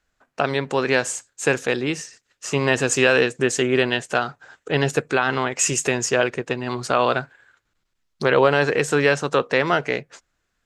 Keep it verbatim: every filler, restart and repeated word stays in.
También podrías ser feliz sin necesidad de, de seguir en esta, en este plano existencial que tenemos ahora. Pero bueno, es- eso ya es otro tema que